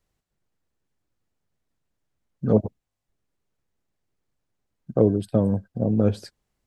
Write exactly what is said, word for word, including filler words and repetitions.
Olur, olur tamam. Anlaştık.